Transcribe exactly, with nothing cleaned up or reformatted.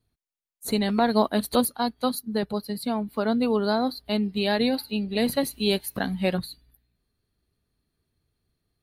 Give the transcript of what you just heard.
Sin embargo, estos actos de posesión fueron divulgados en diarios ingleses y extranjeros.